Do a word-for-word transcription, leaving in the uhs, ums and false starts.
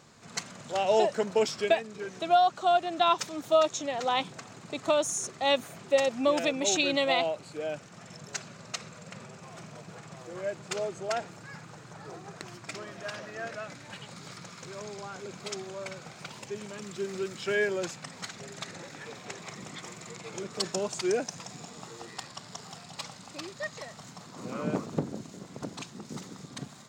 Like all but, combustion but engines. They're all cordoned off, unfortunately, because of the moving yeah, machinery. Moving parts, yeah. So we head towards left. Going down here, that's the all like little uh, steam engines and trailers. A little bus here. Can you touch it? Yeah.